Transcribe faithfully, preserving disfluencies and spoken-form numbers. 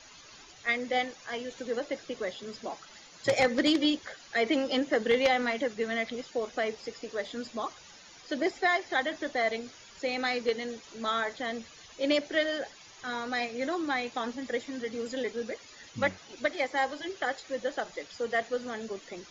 and then I used to give a sixty questions mock. So every week, I think in February, I might have given at least four, five, sixty questions mock. So this way I started preparing. Same I did in March, and in April, uh, my, you know, my concentration reduced a little bit. But, mm. but yes, I was in touch with the subject. So that was one good thing.